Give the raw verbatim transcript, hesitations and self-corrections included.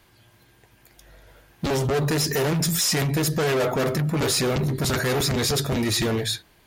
Los botes eran suficientes para evacuar tripulación y pasajeros en esas condiciones.